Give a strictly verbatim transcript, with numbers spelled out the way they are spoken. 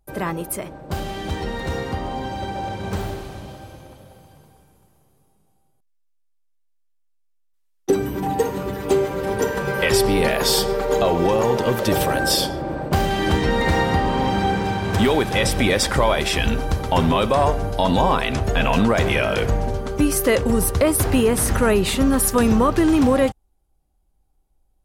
stranice. S B S, a world of difference. You're with S B S Croatian, on mobile, online and on radio. Vi ste uz S B S Croatian na svojim mobilnim uređajima.